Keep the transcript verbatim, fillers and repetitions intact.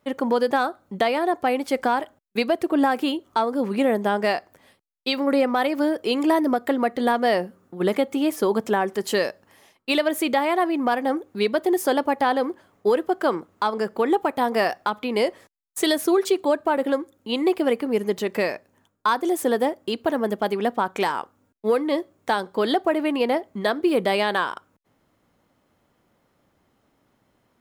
இருக்கும்போதுதான் Diana பயணிச்ச car விபத்துக்குள்ளாகி அவங்க உயிரிழந்தாங்க. இவங்களுடைய மறைவு இங்கிலாந்து மக்கள் மட்டும் இல்லாம உலகத்தையே சோகத்துல ஆழ்த்துச்சு. இளவரசி டயானாவின் மரணம் விபத்துன்னு சொல்லப்பட்டாலும் ஒரு பக்கம் அவங்க கொல்லப்பட்டாங்க அப்படின்னு சில சூழ்ச்சி கோட்பாடுகளும் இன்னைக்கு வரைக்கும் இருந்துட்டு இருக்கு. அதுல சிலத இப்ப நம்ம அந்த பதிவுல பார்க்கலாம். ஒன்னு, தான் கொல்லப்படுவேன் என நம்பிய டயானா.